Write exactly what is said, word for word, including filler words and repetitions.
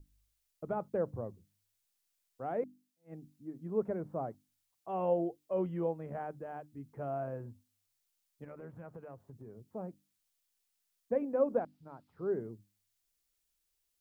about their program, right? And you, you look at it, it's like, oh, oh, you only had that because, you know, there's nothing else to do. It's like, they know that's not true.